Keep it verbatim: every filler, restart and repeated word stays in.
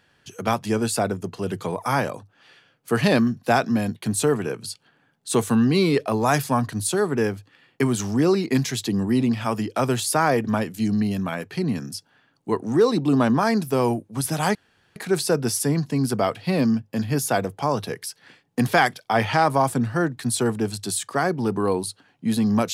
about the other side of the political aisle. For him, that meant conservatives. So for me, a lifelong conservative, it was really interesting reading how the other side might view me and my opinions. What really blew my mind, though, was that I could have said the same things about him and his side of politics. In fact, I have often heard conservatives describe liberals using much